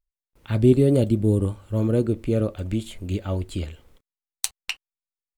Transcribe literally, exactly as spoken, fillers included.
Abiriyo nyadiboro romre gi piero abich gi auchiel.